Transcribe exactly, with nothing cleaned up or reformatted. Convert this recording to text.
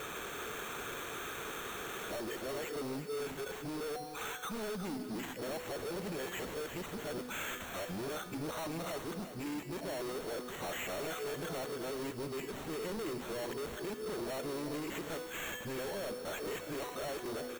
Wahrscheinlich